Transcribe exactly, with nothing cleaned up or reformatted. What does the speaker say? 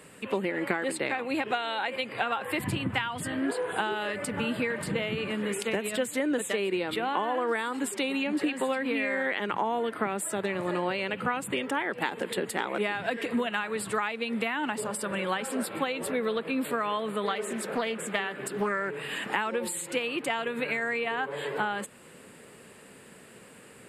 people here in Carbondale? This, we have, uh, I think, about fifteen thousand uh, to be here today in the stadium. That's just in the but stadium. All around the stadium, people are here. here, and all across Southern Illinois and across the entire path of totality. Yeah, when I was driving down, I saw so many license plates. We were looking for all of the license plates that were out of state, out of area. Uh,